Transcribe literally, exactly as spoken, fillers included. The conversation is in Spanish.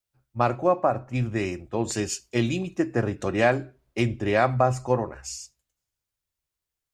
marcó a partir de entonces el límite territorial entre ambas coronas.